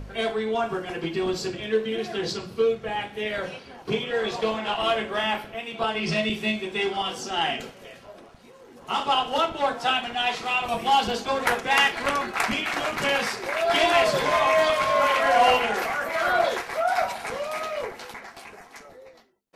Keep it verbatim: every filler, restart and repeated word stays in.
Everyone, we're going to be doing some interviews. There's some food back there. Peter is going to autograph anybody's anything that they want signed. How about one more time a nice round of applause? Let's go to the back room. Pete Lucas, Guinness World Record holder.